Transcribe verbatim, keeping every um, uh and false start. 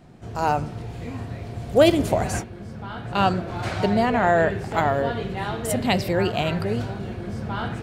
um, waiting for us. Um, the men are, are sometimes very angry.